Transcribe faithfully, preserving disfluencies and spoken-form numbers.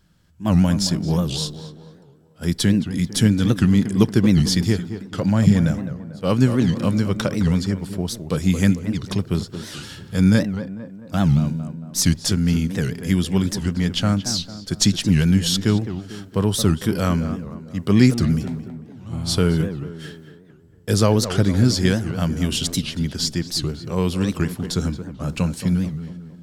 My mindset was, he turned, he turned and looked at me, looked at me, and he said, "Here, cut my hair now." So I've never, really, I've never cut anyone's hair before, but he handed me the clippers, and that um, said to me that he was willing to give me a chance to teach me a new skill, but also um, he believed in me. So as I was cutting his hair, um, he was just teaching me the steps. I was really grateful to him, uh, John Finley.